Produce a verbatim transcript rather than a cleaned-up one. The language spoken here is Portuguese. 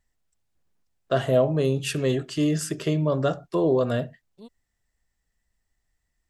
Tá realmente meio que se queimando à toa, né?